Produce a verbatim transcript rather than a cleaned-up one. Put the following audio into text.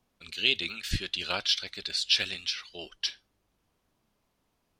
In Greding führt die Radstrecke des Challenge Roth.